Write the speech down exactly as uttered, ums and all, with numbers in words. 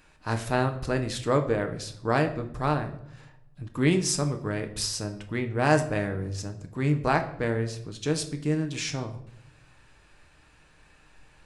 I found plenty strawberries, ripe and prime, and green summer grapes, and green raspberries, and the green blackberries was just beginning to show.